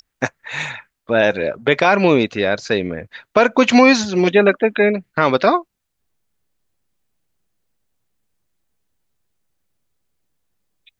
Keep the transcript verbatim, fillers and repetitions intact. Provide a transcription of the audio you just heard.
पर बेकार मूवी थी यार सही में। पर कुछ मूवीज मुझे लगता है कि, हाँ बताओ।